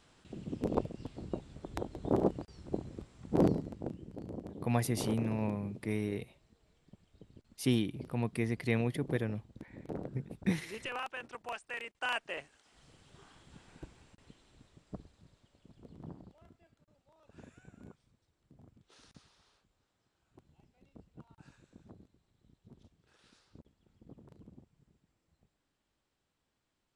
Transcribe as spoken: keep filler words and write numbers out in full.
Como asesino que... Sí, como que se cree mucho, pero no. Ziceva pentru posteritate.